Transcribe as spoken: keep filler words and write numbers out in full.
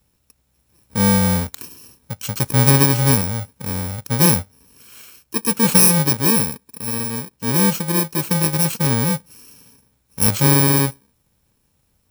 어, 진짜 긍정적인 소리네요. 어, 근데 뜻깊은 사람인데도 어, 이런 식으로 또 생각을 했으면 아직